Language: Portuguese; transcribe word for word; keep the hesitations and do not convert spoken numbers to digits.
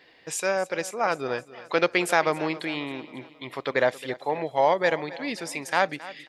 Essa pra esse lado, né. Quando eu pensava muito em em em fotografia como hobby, era muito isso, assim, sabe.